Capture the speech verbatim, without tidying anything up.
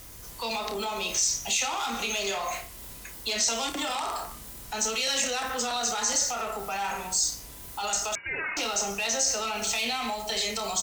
com econòmics. Això en primer lloc. I en segon lloc, ens hauria d'ajudar a posar les bases per recuperar-nos a les persones i a les empreses que donen feina a molta gent del nostre